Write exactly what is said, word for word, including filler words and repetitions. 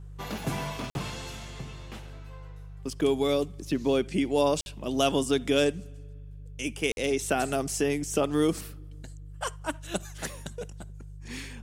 What's good, world? It's your boy Pete Walsh. My levels are good, a k a. Sanam Singh, Sunroof.